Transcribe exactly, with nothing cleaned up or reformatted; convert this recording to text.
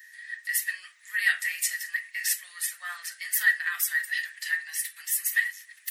It's been really updated and it explores the world inside and outside the head of protagonist, Winston Smith.